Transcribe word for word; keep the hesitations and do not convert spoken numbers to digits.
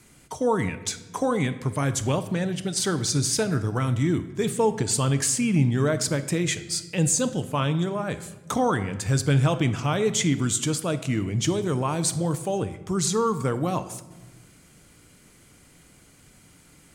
Corient. Corient provides wealth management services centered around you. They focus on exceeding your expectations and simplifying your life. Corient has been helping high achievers just like you enjoy their lives more fully, preserve their wealth,